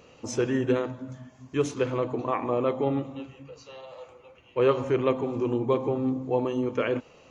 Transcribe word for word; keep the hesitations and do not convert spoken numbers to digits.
سديدا يصلح لكم أعمالكم ويغفر لكم ذنوبكم ومن يطع